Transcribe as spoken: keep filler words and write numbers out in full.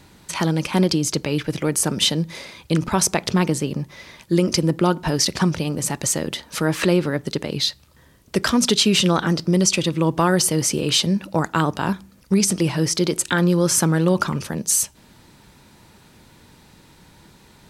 Helena Kennedy's debate with Lord Sumption in Prospect magazine, linked in the blog post accompanying this episode, for a flavour of the debate. The Constitutional and Administrative Law Bar Association, or ALBA, recently hosted its annual summer law conference.